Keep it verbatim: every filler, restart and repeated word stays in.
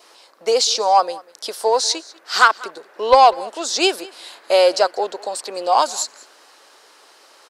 deste homem que fosse rápido, logo, inclusive, é, de acordo com os criminosos,